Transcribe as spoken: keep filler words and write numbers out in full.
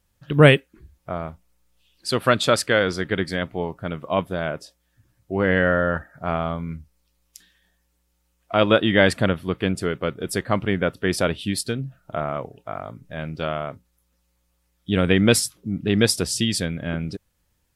Right. Uh, so Francesca is a good example kind of of that, where um, I'll let you guys kind of look into it, but it's a company that's based out of Houston, uh, um, and uh, you know they missed they missed a season, and